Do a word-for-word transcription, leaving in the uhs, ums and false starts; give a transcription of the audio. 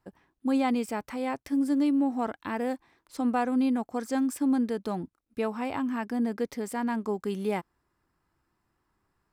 मैयानि जाथाया थोंजोङै महर आरो सम्बारूनि न'खरजों सोमोन्दो दं बेवहाय आंहा गोनो गोथो जानांगौ गैलिया.